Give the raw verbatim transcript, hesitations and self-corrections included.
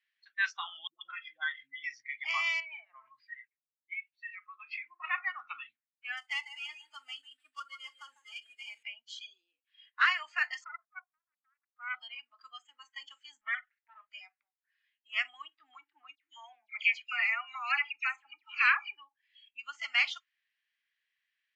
Você testar uma outra atividade física que é. faça pra você e seja produtivo, vale a pena também. Eu até penso também o que, que poderia fazer, que de repente... Ah, eu, fa... eu só adorei, porque eu gostei bastante, eu fiz burpees por um tempo. E é muito, muito, muito bom, porque tipo, é uma hora que passa muito rápido e você mexe o